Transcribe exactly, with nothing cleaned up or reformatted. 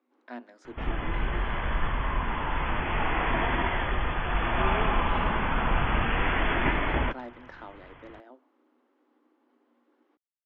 อ่านหนังสือพิมพ์วันนี้มันกลายเป็นข่าวใหญ่ไปแล้ว